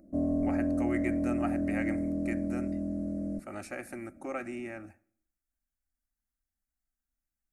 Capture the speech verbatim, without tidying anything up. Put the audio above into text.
واحد قوي جدا، واحد بيهاجم جدا، فانا شايف ان الكرة دي يالا